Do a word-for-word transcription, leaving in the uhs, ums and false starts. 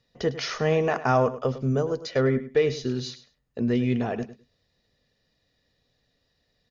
to train out of military bases in the United States.